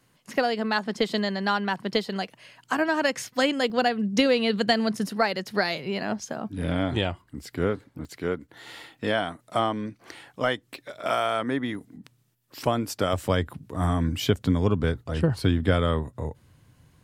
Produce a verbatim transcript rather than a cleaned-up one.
It's kind of like a mathematician and a non-mathematician. Like, I don't know how to explain like what I'm doing, but then once it's right, it's right, you know? So yeah. Yeah. It's good. It's good. Yeah. Um, like uh, maybe fun stuff, like um, shifting a little bit. Like, sure. So you've got a, a